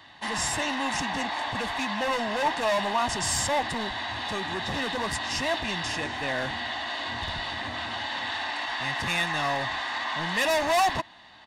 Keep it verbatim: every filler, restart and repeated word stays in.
The same moves he did to defeat Moto Loco on the last assault to, to retain the Double X Championship there. Antano, the middle rope.